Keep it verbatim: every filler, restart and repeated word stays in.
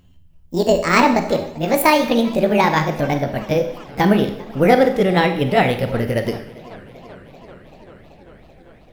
இது ஆரம்பத்தில் விவசாயிகளின் திருவிழாவாக தொடங்கப்பட்டு தமிழில் உழவர் திருநாள் என்று அழைக்கப்படுகிறது.